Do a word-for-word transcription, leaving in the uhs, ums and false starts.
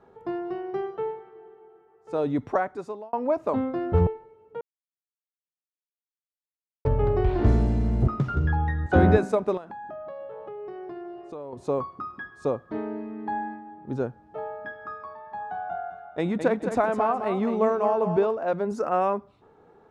So you practice along with them. So he did something like, so, so, so, and you take the time out and you learn all of Bill Evans' uh,